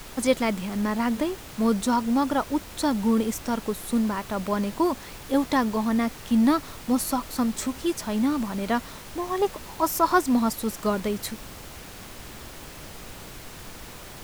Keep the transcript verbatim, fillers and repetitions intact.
बजेटलाई ध्यानमा राख्दै म जगमग र उच्च गुणस्तरको सुनबाट बनेको एउटा गहना किन्न म सक्षम छु कि छैन भनेर म अलिक असहज महसुस गर्दैछु।